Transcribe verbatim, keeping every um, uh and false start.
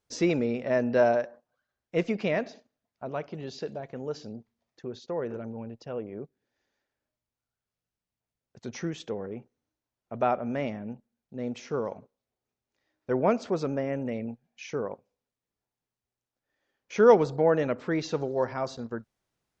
see me. And uh, if you can't, I'd like you to just sit back and listen to a story that I'm going to tell you. It's a true story about a man named Shurl. There once was a man named Shurl. Shurl was born in a pre-Civil War house in Virginia.